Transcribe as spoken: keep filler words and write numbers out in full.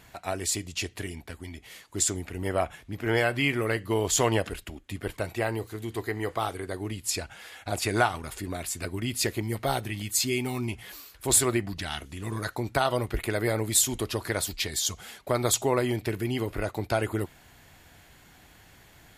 alle sedici e trenta, quindi questo mi premeva, mi premeva dirlo. Leggo Sonia per tutti. Per tanti anni ho creduto che mio padre da Gorizia, anzi è Laura a firmarsi da Gorizia, che mio padre, gli zii e i nonni fossero dei bugiardi. Loro raccontavano perché l'avevano vissuto ciò che era successo. Quando a scuola io intervenivo per raccontare quello